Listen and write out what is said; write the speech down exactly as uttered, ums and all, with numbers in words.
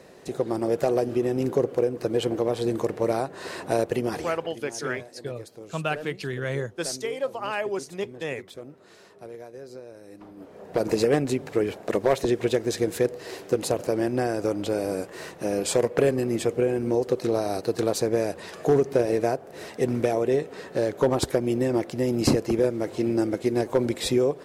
I com a novetat l'any vinent incorporem, també som capaços d'incorporar uh, primària. Incredible victory. Comeback victory right here. The state of Iowa's nickname. A vegades eh, en plantejaments i pro propostes i projectes que hem fet doncs certament eh, doncs, eh, sorprenen i sorprenen molt tot i, la, tot i la seva curta edat en veure eh, com es camina amb quina iniciativa, amb, quin, amb quina convicció